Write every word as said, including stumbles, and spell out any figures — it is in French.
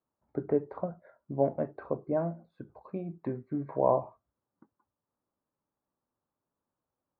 Peut-être vont être bien surpris de vous voir.